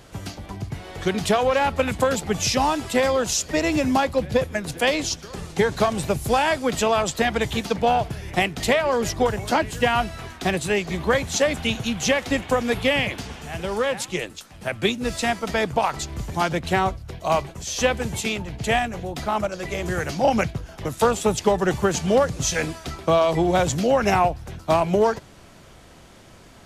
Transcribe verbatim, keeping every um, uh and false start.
Couldn't tell what happened at first, but Sean Taylor spitting in Michael Pittman's face. Here comes the flag, which allows Tampa to keep the ball. And Taylor, who scored a touchdown, and it's a great safety, ejected from the game. And the Redskins have beaten the Tampa Bay Bucs by the count of seventeen to ten. And we'll comment on the game here in a moment. But first, let's go over to Chris Mortensen, uh, who has more now. Uh, Mort.